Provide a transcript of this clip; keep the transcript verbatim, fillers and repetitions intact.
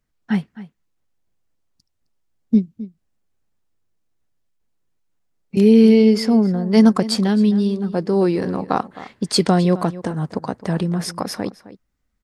はい。はい。うん。うん。ええ、そうなんで、なんかちなみになんかどういうのが一番良かったなとかってありますか、最近？